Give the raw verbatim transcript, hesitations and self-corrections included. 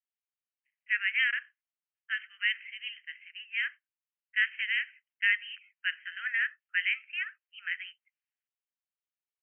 Treballà als governs civils de Sevilla, Càceres, Cadis, Barcelona, València i Madrid.